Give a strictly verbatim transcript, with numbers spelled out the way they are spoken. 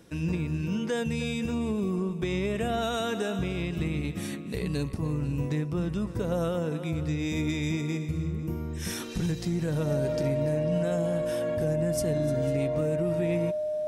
ನಿಂದ ನೀನು ಬೇರಾದ ಮೇಲೆ ನೆನಪೊಂದೆ ಬದುಕಾಗಿದೆ ಪ್ರತಿ ರಾತ್ರಿ ನನ್ನ ಕನಸಲ್ಲಿ ಬರುವೆ